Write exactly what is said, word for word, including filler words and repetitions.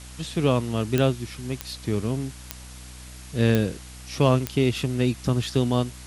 Bir sürü an var. Biraz düşünmek istiyorum. Ee, şu anki eşimle ilk tanıştığım an